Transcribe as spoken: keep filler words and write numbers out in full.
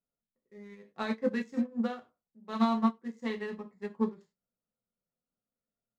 Eee, arkadaşımın da bana anlattığı şeylere bakacak olursak